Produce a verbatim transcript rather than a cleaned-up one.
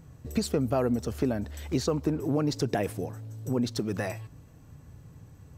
The peaceful environment of Finland is something one needs to die for. One needs to be there.